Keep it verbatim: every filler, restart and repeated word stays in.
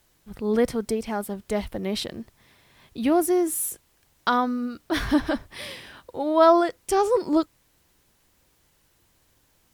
with little details of definition. Yours is, um, well, it doesn't look